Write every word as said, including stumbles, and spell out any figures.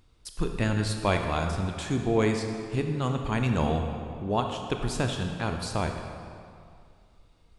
put down his spyglass, and the two boys, hidden on the piney knoll, watched the procession out of sight.